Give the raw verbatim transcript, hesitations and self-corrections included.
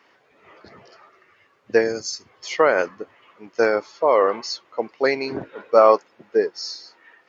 There's a thread in their forums complaining about this.